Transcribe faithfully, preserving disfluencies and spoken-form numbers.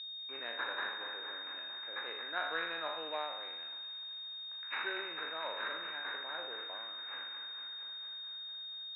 in excess of what they're bringing in. Okay, they're not bringing in a whole lot right now. Trillions of dollars. Somebody has to buy those bonds.